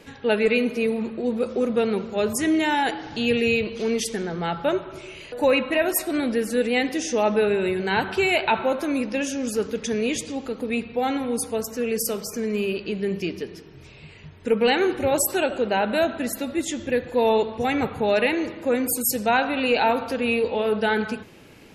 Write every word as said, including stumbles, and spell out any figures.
Lavirinti urbanog podzemlja ili Uništena mapa, koji prevashodno dezorijentišu obe junake, a potom ih drže u zatočeništvu kako bi ih ponovo uspostavili sopstveni identitet. Problemom prostora kod Abea pristupit ću preko pojma kore, kojim su se bavili autori od antike.